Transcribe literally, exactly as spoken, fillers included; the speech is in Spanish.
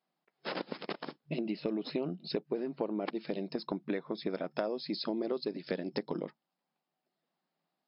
En disolución, se pueden formar diferentes complejos hidratados isómeros de diferente color.